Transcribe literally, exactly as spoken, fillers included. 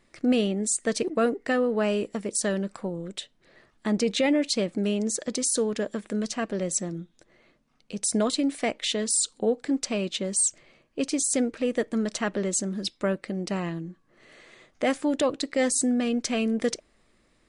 means that it won't go away of its own accord, and degenerative means a disorder of the metabolism. It's not infectious or contagious, it is simply that the metabolism has broken down. Therefore, Doctor Gerson maintained that